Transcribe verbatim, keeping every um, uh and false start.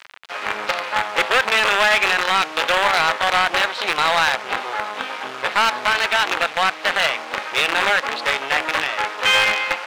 He put me in the wagon and locked the door. I thought I'd never see my wife anymore. The cops finally got me, but what the heck? Me and the merchant stayed neck and neck.